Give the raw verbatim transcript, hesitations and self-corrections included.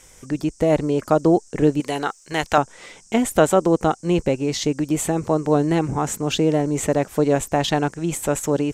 Egészségügyi termékadó, röviden a NETA. Ezt az adót a népegészségügyi szempontból nem hasznos élelmiszerek fogyasztásának visszaszorításra